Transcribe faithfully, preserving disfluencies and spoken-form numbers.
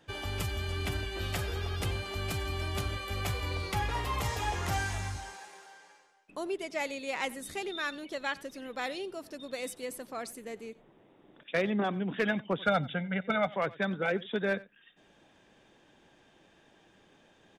امید جلیلی عزیز، خیلی ممنون که وقتتون رو برای این گفتگو به اس‌بی‌اس فارسی دادید. خیلی ممنون، خیلی خوشحالم چون می‌خونم فارسی هم ضعیف شده.